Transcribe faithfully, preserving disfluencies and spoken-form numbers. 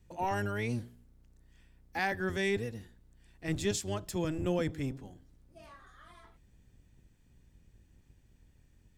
ornery, aggravated, and just want to annoy people.